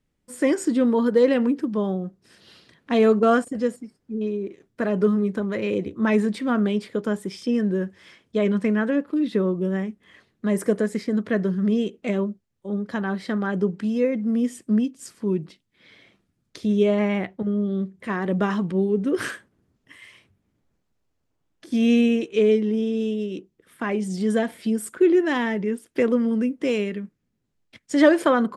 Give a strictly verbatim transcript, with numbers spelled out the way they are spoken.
O senso de humor dele é muito bom. Aí eu gosto de assistir pra dormir também ele. Mas ultimamente que eu tô assistindo, e aí não tem nada a ver com o jogo, né? Mas o que eu tô assistindo pra dormir é um, um canal chamado Beard Meets Meets Food, que é um cara barbudo que ele faz desafios culinários pelo mundo inteiro. Você já ouviu falar no